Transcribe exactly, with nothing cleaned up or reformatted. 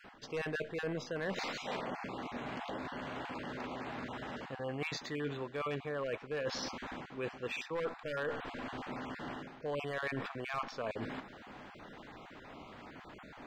stand up here in the center. And then these tubes will go in here like this, with the short part pulling air in from the outside.